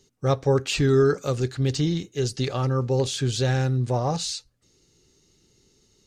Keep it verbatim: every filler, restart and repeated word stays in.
Rapporteur of the committee is the Honourable Suzanne Vos.